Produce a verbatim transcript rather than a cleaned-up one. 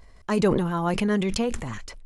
I don't know how I can undertake that.